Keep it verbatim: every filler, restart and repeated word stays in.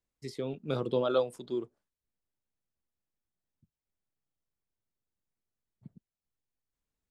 decisión, mejor tomarla en un futuro.